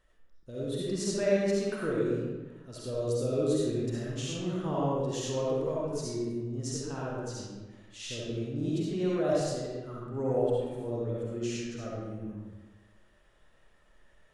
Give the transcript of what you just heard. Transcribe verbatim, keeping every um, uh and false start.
Those who disobey this decree, as well as those who intentionally harm or destroy the property of the municipality, shall be immediately arrested and brought before the Revolutionary Tribunal.